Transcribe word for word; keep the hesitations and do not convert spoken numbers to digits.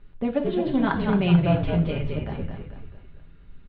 Their visitors were not to remain above ten days with them.